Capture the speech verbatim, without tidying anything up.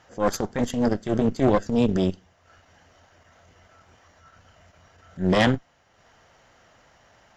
Also pinching of the tubing too if need be. And then